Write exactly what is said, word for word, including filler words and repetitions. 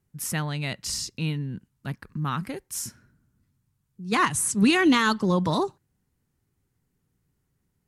selling it in like markets? Yes, we are now global.